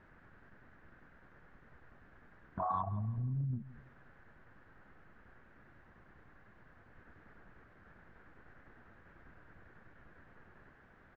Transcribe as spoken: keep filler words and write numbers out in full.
아,